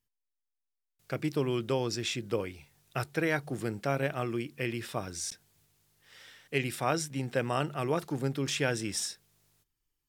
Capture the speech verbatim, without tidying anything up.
Capitolul douăzeci și doi. A treia cuvântare a lui Elifaz. Elifaz din Teman a luat cuvântul și a zis: